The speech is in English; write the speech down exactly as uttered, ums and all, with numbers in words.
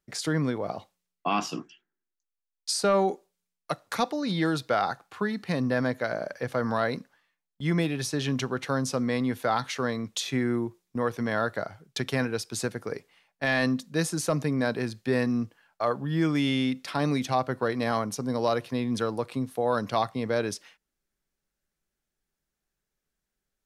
Extremely well. Awesome. So a couple of years back, pre-pandemic, uh, if I'm right, you made a decision to return some manufacturing to North America, to Canada specifically. And this is something that has been a really timely topic right now, and something a lot of Canadians are looking for and talking about is